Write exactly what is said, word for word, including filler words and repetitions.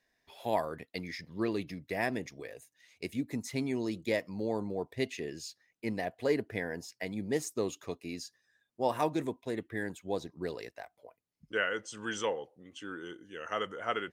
hard and you should really do damage with, if you continually get more and more pitches in that plate appearance and you miss those cookies, well, how good of a plate appearance was it really at that point? Yeah, it's a result. It's your, you know, how did how did it